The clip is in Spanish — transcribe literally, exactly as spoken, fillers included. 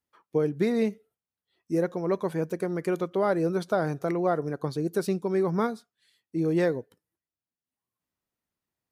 Pues el Bibi, y era como, loco, fíjate que me quiero tatuar, ¿y dónde estás? En tal lugar, mira, conseguiste cinco amigos más, y yo llego.